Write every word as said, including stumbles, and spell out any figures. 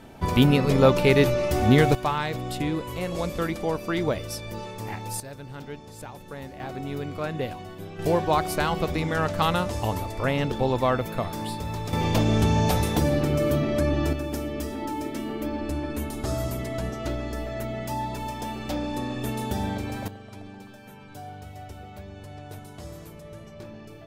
Conveniently located near the five, two, and one thirty-four freeways at seven hundred South Brand Avenue in Glendale, four blocks south of the Americana on the Brand Boulevard of Cars.